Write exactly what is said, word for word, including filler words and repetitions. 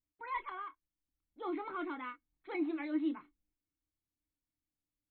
不要吵，有什么好吵的？专心玩游戏吧。